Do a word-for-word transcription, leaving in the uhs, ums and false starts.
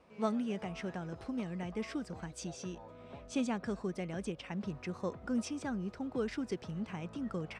王丽也感受到了扑面而来的数字化气息。线下客户在了解产品之后，更倾向于通过数字平台订购产